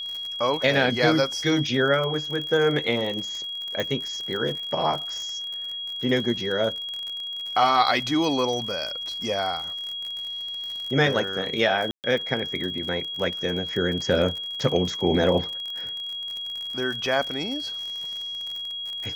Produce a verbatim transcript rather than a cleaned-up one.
Okay, and, uh, yeah, Go- that's... Gojira was with them, and I think Spirit Box. Do you know Gojira? Uh, I do a little bit, yeah. You might They're... like that, yeah. I kind of figured you might like them if you're into to old school metal. They're Japanese? I